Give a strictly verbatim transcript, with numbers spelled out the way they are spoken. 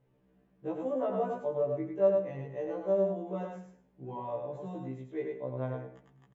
The phone numbers of the victim and another woman's were also displayed online.